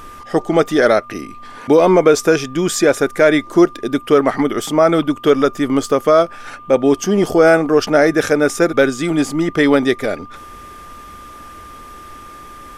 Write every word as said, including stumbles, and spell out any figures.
حکوومەتی عێراقی بۆ ئەم مەبەستەش دوو سیاسەتکاری کورد دکتۆر محمود عوسمان و دکتۆر لەتیف مستەفا بە بۆچوونی خۆیان ڕۆشنایی دەخەنە سەر بەرزی و نزمی پەیوەندیەکان.